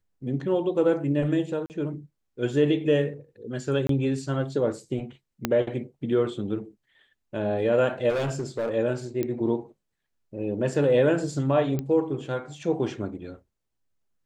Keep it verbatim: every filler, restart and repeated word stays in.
Mümkün olduğu kadar dinlemeye çalışıyorum. Özellikle mesela İngiliz sanatçı var Sting. Belki biliyorsundur. Ee, ya da Evanescence var. Evanescence diye bir grup. Ee, mesela Evanescence'ın My Immortal şarkısı çok hoşuma gidiyor.